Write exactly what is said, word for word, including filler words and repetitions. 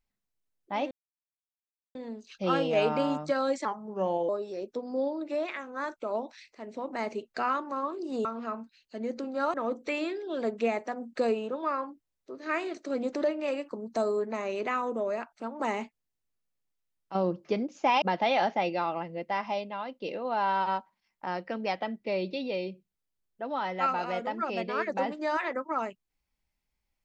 Đấy. Ừ. Thì Ôi vậy đi uh, chơi xong rồi vậy tôi muốn ghé ăn á, chỗ thành phố Bà thì có món gì ngon không? Hình như tôi nhớ nổi tiếng là gà Tam Kỳ đúng không? Tôi thấy hình như tôi đã nghe cái cụm từ này ở đâu rồi á, phải không bà? ừ chính xác, bà thấy ở Sài Gòn là người ta hay nói kiểu ờ, ờ, cơm gà Tam Kỳ chứ gì. Đúng rồi, là Ờ bà về ờ đúng Tam rồi, bà Kỳ nói đi là tôi bà. mới nhớ là đúng rồi.